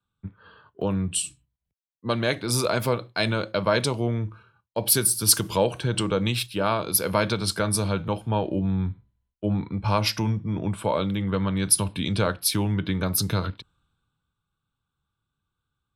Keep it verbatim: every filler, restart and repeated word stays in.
Und man merkt, es ist einfach eine Erweiterung, ob es jetzt das gebraucht hätte oder nicht. Ja, es erweitert das Ganze halt nochmal um, um ein paar Stunden und vor allen Dingen, wenn man jetzt noch die Interaktion mit den ganzen Charakteren